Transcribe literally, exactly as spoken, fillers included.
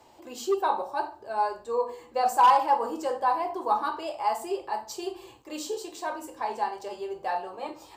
कृषि का बहुत जो व्यवसाय है वही चलता है, तो वहाँ पे ऐसी अच्छी कृषि शिक्षा भी सिखाई जानी चाहिए विद्यालयों में,